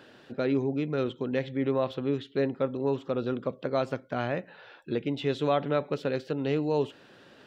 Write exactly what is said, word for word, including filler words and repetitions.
जानकारी होगी, मैं उसको नेक्स्ट वीडियो में आप सभी एक्सप्लेन कर दूंगा उसका रिजल्ट कब तक आ सकता है। लेकिन छः सौ आठ में आपका सिलेक्शन नहीं हुआ, उस